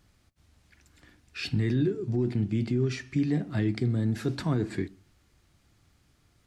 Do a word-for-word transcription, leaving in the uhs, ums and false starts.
Schnell wurden Videospiele allgemein verteufelt.